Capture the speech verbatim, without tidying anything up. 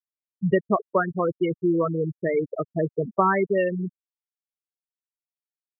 the top foreign policy issue on the stage of President Biden.